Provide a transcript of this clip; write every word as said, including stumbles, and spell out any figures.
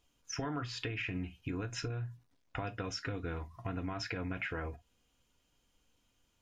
Former station Ulica Podbelskogo on the Moscow Metro.